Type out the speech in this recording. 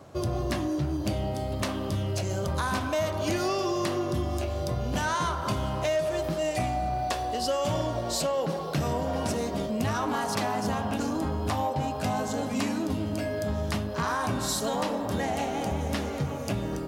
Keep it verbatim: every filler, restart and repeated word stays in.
Till I met you, now everything is oh so cozy. Now my skies are blue, all because of you. I'm so glad.